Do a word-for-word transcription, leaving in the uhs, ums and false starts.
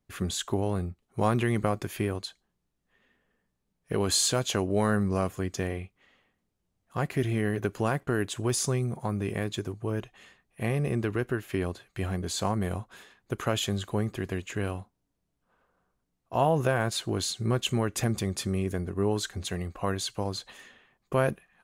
from school and wandering about the fields. It was such a warm, lovely day. I could hear the blackbirds whistling on the edge of the wood, and in the river field behind the sawmill, the Prussians going through their drill. All that was much more tempting to me than the rules concerning participles, but